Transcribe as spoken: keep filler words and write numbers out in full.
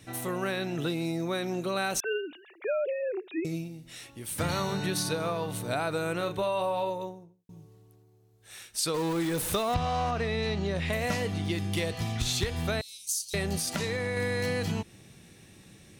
Friendly when glassy, you found yourself having a ball. So you thought in your head you'd get shit-faced instead.